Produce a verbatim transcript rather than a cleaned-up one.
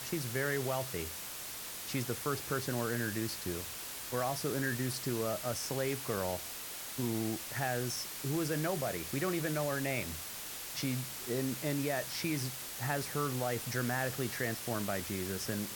She's very wealthy. She's the first person we're introduced to. We're also introduced to a, a slave girl who has who is a nobody. We don't even know her name. She and, and yet she's has her life dramatically transformed by Jesus, and